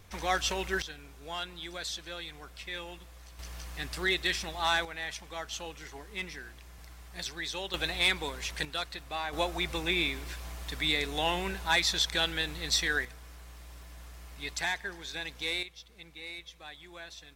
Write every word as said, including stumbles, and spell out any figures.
Guard soldiers and one U S civilian were killed, and three additional Iowa National Guard soldiers were injured as a result of an ambush conducted by what we believe to be a lone ISIS gunman in Syria. The attacker was then engaged, engaged by U S and